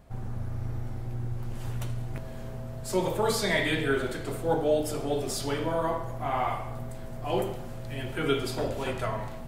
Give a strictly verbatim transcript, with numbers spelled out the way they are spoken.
So the first thing I did here is I took the four bolts that hold the sway bar up uh, out and pivoted this whole plate down.